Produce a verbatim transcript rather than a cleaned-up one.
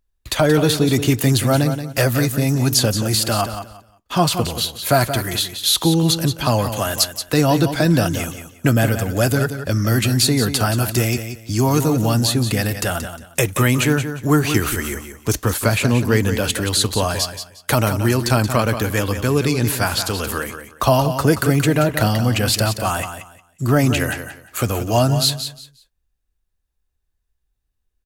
tirelessly to keep things running, everything would suddenly stop. Hospitals, factories, schools, and power plants, they all depend on you. No matter the weather, emergency, or time of day, you're the ones who get it done. At Grainger, we're here for you with professional-grade industrial supplies. Count on real-time product availability and fast delivery. Call, click Grainger dot com, or just stop by. Grainger, for the ones